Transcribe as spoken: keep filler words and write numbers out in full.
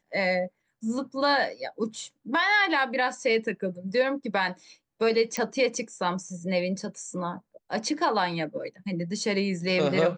e, zıpla ya uç. Ben hala biraz şeye takıldım. Diyorum ki ben böyle çatıya çıksam sizin evin çatısına. Açık alan ya böyle. Hani dışarıyı izleyebilirim. Aha.